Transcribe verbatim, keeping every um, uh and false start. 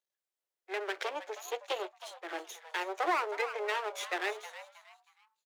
لما كانت الست ما بتشتغلش، انا طبعا ضد انها ما تشتغلش.